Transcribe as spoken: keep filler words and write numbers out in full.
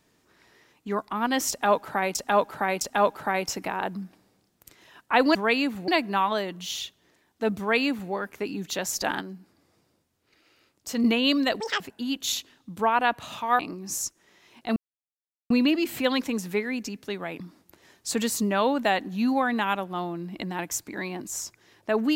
Your honest outcry to outcry to outcry to God. I want to brave acknowledge the brave work that you've just done. To name that we have each brought up hard things, and we may be feeling things very deeply right. So just know that you are not alone in that experience. That we